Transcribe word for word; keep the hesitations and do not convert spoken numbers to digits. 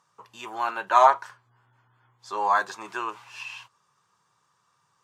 evil in the dark. So I just need to